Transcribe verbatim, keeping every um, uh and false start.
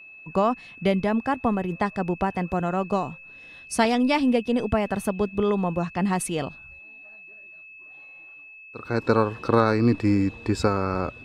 dan Damkar pemerintah Kabupaten Ponorogo. Sayangnya hingga kini upaya tersebut belum membuahkan hasil. Terkait teror kera ini di desa